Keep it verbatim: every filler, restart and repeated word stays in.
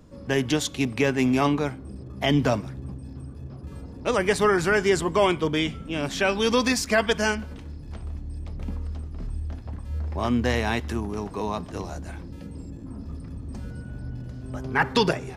They just keep getting younger and dumber. Well, I guess we're as ready as we're going to be. You know, shall we do this, Capitan? One day I too will go up the ladder. But not today.